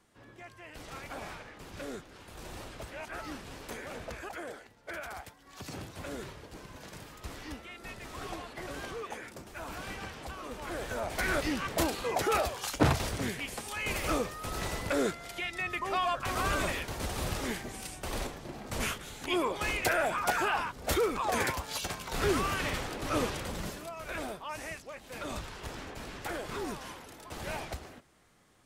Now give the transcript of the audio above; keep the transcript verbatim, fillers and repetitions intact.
Get to him! I got him! Get in the car! He's bleeding! Getting into car behind him! He's bleeding! On him! On his with him!